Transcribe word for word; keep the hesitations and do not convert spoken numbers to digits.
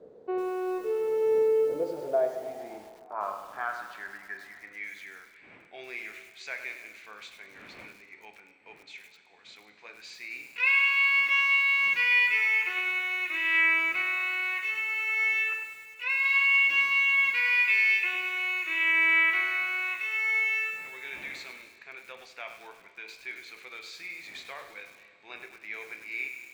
And this is a nice, easy uh, passage here because you can use your only your second and first fingers and then the open open strings, of course. So we play the C. Double stop work with this too. So for those C's you start with, blend it with the open E,